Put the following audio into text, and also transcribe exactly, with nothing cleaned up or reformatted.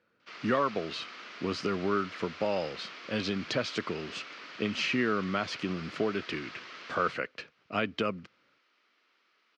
Yarbles was their word for balls, as in testicles, in sheer masculine fortitude. Perfect. I dubbed